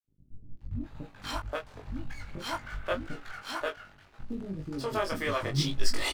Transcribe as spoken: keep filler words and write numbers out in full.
Sometimes I feel like I cheat this game.